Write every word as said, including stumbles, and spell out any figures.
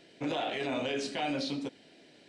That, you know, it's kind of something